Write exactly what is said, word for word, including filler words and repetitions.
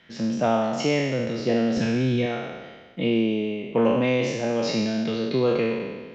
se me estaba haciendo, entonces ya no me servía eh, por los meses, algo así, ¿no? Entonces tuve que